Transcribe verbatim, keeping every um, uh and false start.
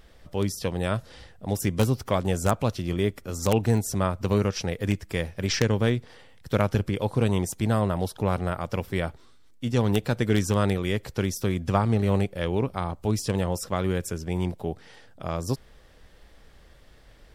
Poisťovňa musí bezodkladne zaplatiť liek Zolgensma dvojročnej Editke Rischerovej, ktorá trpí ochorením spinálna muskulárna atrofia. Ide o nekategorizovaný liek, ktorý stojí dva milióny eur a poisťovňa ho schváľuje cez výnimku.